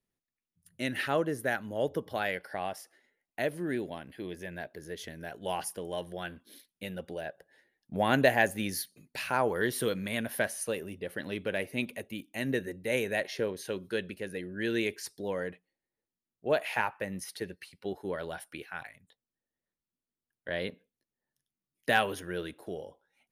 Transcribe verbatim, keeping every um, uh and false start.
And how does that multiply across everyone who is in that position that lost a loved one in the blip? Wanda has these powers, so it manifests slightly differently. But I think at the end of the day, that show was so good because they really explored what happens to the people who are left behind, right? That was really cool.